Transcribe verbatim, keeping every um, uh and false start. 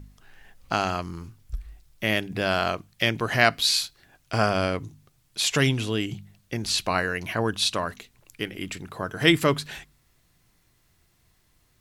um, and uh, and perhaps uh, strangely inspiring. Howard Stark and Agent Carter. Hey, folks.